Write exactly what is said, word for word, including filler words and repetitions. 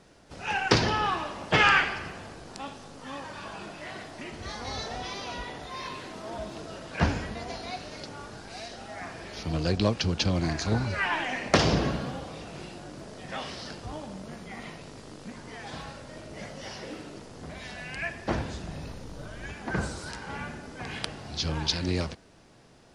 From a leg lock to a toe and ankle. Jones ending up